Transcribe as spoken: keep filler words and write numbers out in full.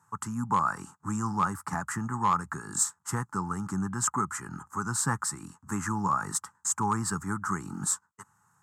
Brought to you by real-life captioned eroticas. Check the link in the description for the sexy, visualized stories of your dreams.